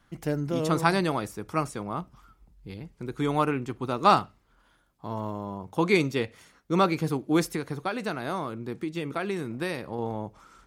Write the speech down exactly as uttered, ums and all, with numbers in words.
이천사 년 영화였어요. 프랑스 영화. 예. 근데 그 영화를 이제 보다가 어 거기에 이제 음악이 계속 오에스티가 계속 깔리잖아요. 근데 비지엠이 깔리는데 어